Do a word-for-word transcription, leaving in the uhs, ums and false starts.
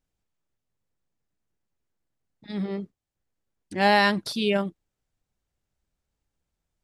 Mhm. Eh, anch'io.